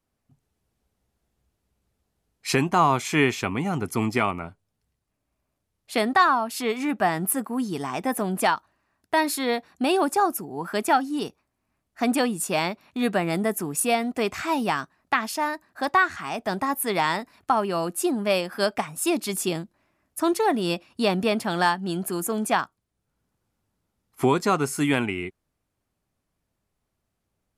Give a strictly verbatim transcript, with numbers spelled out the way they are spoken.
神道是什么样的宗教呢？神道是日本自古以来的宗教，但是没有教祖和教义。很久以前，日本人的祖先对太阳、大山和大海等大自然抱有敬畏和感谢之情，从这里演变成了民族宗教。佛教的寺院里